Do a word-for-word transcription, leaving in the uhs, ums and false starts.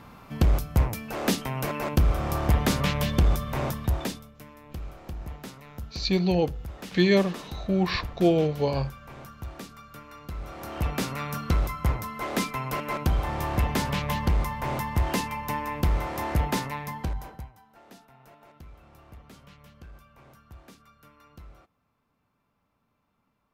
Село Перхушково.